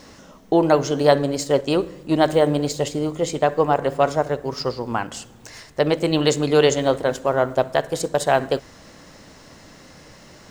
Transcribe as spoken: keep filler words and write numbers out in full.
un auxiliar administratiu i un altre administratiu que serà com a reforç a recursos humans. També tenim les millores en el transport adaptat que s'hi passaran